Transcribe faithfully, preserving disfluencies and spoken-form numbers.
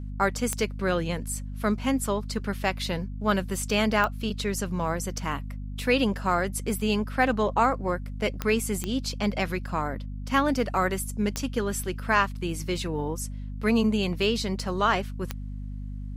Artistic brilliance, from pencil to perfection. One of the standout features of Mars Attack trading cards is the incredible artwork that graces each and every card. Talented artists meticulously craft these visuals, bringing the invasion to life with